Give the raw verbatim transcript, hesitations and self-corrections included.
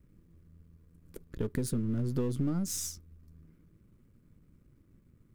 Creo que son unas dos más.